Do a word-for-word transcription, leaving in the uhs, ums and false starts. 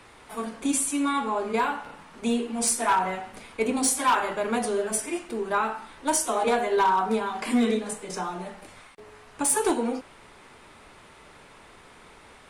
fortissima voglia di mostrare e di mostrare per mezzo della scrittura la storia della mia cagnolina speciale. Passato comunque